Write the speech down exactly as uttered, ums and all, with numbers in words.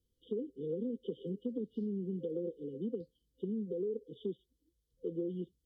que ahora que gente que tiene ningún valor a la vida, tiene un valor a sus egoístas.